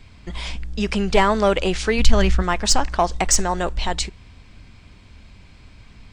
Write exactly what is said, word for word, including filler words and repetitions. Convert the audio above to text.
You can download a free utility from Microsoft called X M L Notepad two.